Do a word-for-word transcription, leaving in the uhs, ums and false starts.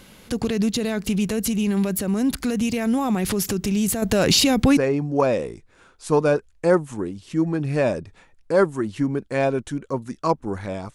Cu reducerea activității din învățământ, clădirea nu a mai fost utilizată și apoi same way, so that every human head, every human attitude of the upper half